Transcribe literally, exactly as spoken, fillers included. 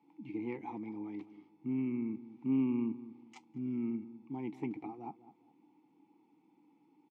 You can hear it humming away. Hmm, hmm, hmm. Might need to think about that.